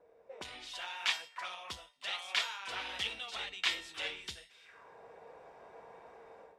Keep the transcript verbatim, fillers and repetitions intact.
Shot caller, that's right. Ain't nobody gets lazy.